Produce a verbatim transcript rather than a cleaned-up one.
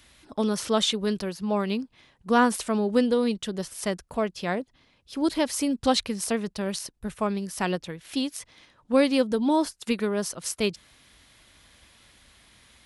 on a slushy winter's morning, glanced from a window into the said courtyard, he would have seen Plushkin's servitors performing salutary feats worthy of the most vigorous of stage.